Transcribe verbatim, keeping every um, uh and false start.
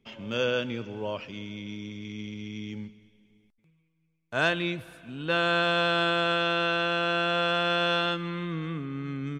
الرحمن الرحيم ألف لام